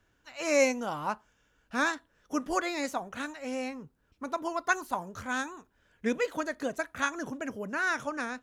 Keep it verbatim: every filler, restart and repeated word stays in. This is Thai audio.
เองเหรอฮะคุณพูดได้ไงสองครั้งเองมันต้องพูดว่าตั้งสองครั้งหรือไม่ควรจะเกิดสักครั้งหนึ่งคุณเป็นหัวหน้าเขานะ